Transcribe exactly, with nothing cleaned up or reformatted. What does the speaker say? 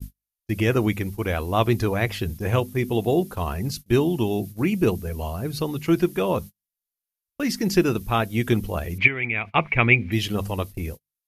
Together we can put our love into action to help people of all kinds build or rebuild their lives on the truth of God. Please consider the part you can play during our upcoming Visionathon appeal.